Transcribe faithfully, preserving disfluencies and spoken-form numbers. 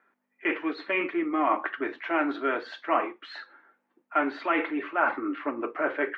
It was faintly marked with transverse stripes and slightly flattened from the prefect